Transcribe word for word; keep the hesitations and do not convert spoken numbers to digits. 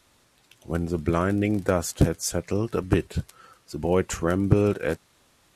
When the blinding dust had settled a bit, the boy trembled at